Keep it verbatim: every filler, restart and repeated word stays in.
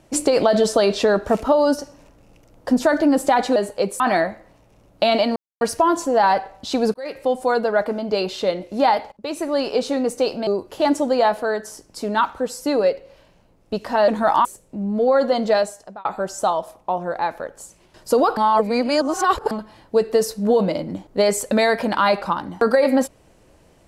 State legislature proposed constructing a statue as its honor, and in response to that, she was grateful for the recommendation, yet basically issuing a statement to cancel the efforts to not pursue it because in her office, more than just about herself, all her efforts. So what are we really talking with this woman, this American icon? Her grave mistake